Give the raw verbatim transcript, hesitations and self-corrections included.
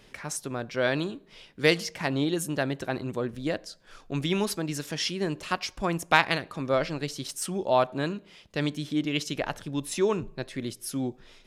Customer Journey? Welche Kanäle sind damit dran involviert? Und wie muss man diese verschiedenen Touchpoints bei einer Conversion richtig zuordnen, damit die hier die richtige Attribution natürlich zu